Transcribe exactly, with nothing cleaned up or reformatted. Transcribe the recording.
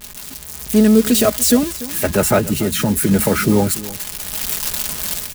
wie eine mögliche Option? Ja, das halte ich jetzt schon für eine Verschwörungs...